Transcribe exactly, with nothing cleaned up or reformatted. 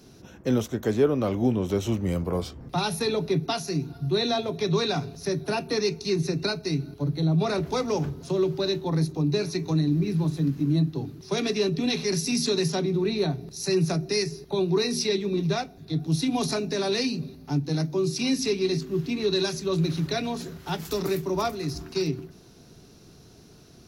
en los que cayeron algunos de sus miembros. Pase lo que pase, duela lo que duela, se trate de quien se trate, porque el amor al pueblo solo puede corresponderse con el mismo sentimiento. Fue mediante un ejercicio de sabiduría, sensatez, congruencia y humildad que pusimos ante la ley, ante la conciencia y el escrutinio de las y los mexicanos, actos reprobables que,